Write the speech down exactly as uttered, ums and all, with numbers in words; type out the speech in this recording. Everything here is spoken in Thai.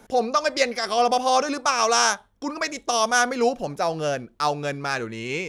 ผมต้องไปเปลี่ยนกับกรปภ.ด้วยหรือเปล่าล่ะคุณก็ไม่ติดต่อมาไม่รู้ผมจะเอาเงินเอาเงินมาเดี๋ยวนี้